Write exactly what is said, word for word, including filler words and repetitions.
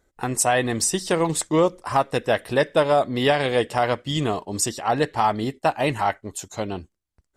An seinem Sicherungsgurt hatte der Kletterer mehrere Karabiner, um sich alle paar Meter einhaken zu können.